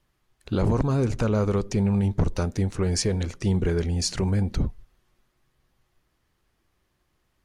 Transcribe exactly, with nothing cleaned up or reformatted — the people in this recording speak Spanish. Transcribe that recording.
La forma del taladro tiene una importante influencia en el timbre del instrumento.